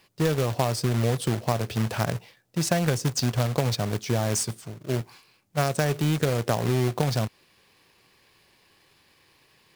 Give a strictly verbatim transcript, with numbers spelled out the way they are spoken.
第二个的话是模组化的平台，第三个是集团共享的 G I S 服务。那在第一个导入共享